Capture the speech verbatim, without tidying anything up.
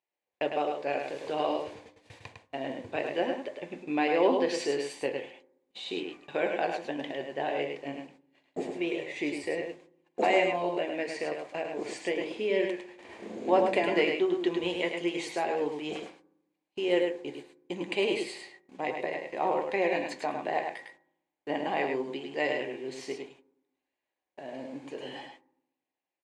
about that at all. And by that, my older sister, she, her husband had died, and me, she said, I am all by myself, I will stay here. What can they do to me? At least I will be here if, in case my our parents come back, then I will be there, you see. And uh,